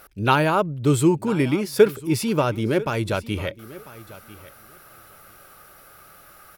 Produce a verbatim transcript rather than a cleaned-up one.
نایاب دزوکو للی صرف اسی وادی میں پائی جاتی ہے۔